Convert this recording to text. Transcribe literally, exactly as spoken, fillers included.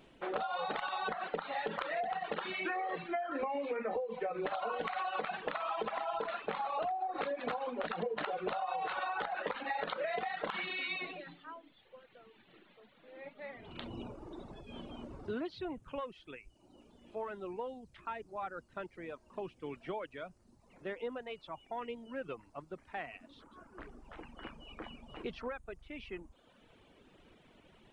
Hold your love. Hold it long and hold your love. Listen closely, for in the low tidewater country of coastal Georgia, there emanates a haunting rhythm of the past. Its repetition